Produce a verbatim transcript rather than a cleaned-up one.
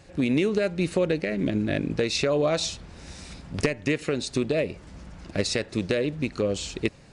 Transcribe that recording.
We knew that before the game, and, and they show us that difference today. I said today because it